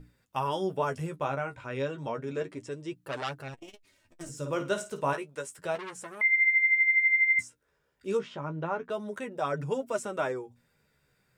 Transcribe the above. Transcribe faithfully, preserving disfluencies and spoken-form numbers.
आउं वाढे पारां ठाहियल modular kitchen जी कलाकारी ऐं ज़बर्दस्त बारीक़ दस्तकारीअ सां इहो शानदार कमु मूंखे ॾाढो पसंदि आयो।